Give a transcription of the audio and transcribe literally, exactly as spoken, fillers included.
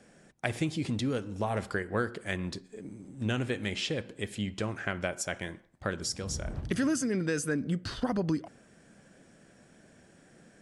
I think you can do a lot of great work and none of it may ship if you don't have that second part of the skill set. If you're listening to this, then you probably